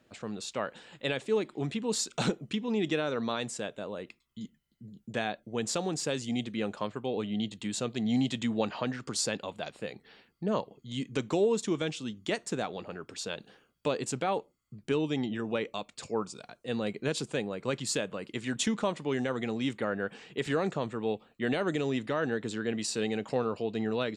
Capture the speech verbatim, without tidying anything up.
from the start. And I feel like when people people need to get out of their mindset that like that when someone says you need to be uncomfortable or you need to do something, you need to do one hundred percent of that thing. No, you, the goal is to eventually get to that one hundred percent, but it's about building your way up towards that. And like that's the thing, like like you said, like if you're too comfortable, you're never going to leave Gardner. If you're uncomfortable, you're never going to leave Gardner because you're going to be sitting in a corner holding your legs